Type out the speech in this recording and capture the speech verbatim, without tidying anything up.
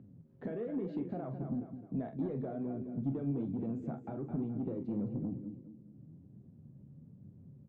Kare mai shekara hudu na iya gano gidan mai gidansa a rukunin gidaje na hudu.